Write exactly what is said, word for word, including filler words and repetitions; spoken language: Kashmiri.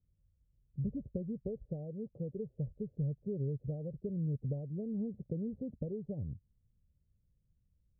بہٕ چھُس پٔزی پٲٹھۍ سارنٕے خٲطرٕ سستہٕ صحت کہِ رٲچھ راوٹھ کٮ۪ن متبادلن ہٕنٛز کمی سۭتۍ پریشان